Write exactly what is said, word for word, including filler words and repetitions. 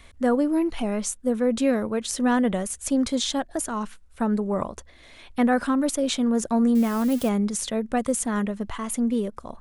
Though we were in Paris, the verdure which surrounded us seemed to shut us off from the world, and our conversation was only now and again disturbed by the sound of a passing vehicle.